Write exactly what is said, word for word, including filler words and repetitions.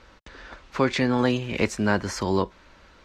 Fortunately, it's not a solo.